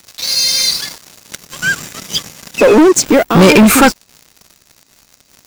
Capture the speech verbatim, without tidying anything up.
Mais une fois